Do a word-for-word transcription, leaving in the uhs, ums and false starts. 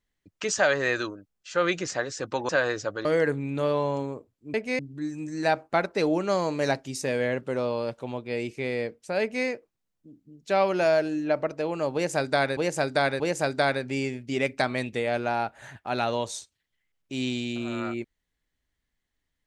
¿Qué sabes de Dune? Yo vi que salió hace poco. ¿Qué sabes de esa A película? ver, no. Es que la parte uno me la quise ver, pero es como que dije, ¿sabes qué? Chao, la, la parte uno, voy a saltar, voy a saltar, voy a saltar di- directamente a la, a la dos. Ah, Y